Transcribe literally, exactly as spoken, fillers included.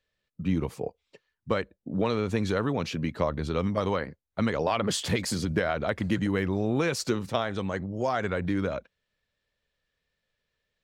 beautiful. But one of the things that everyone should be cognizant of, and by the way, I make a lot of mistakes as a dad. I could give you a list of times I'm like, why did I do that?